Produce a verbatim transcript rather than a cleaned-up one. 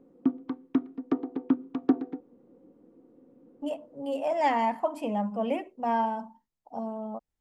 Nghĩa, nghĩa là không chỉ làm clip mà uh,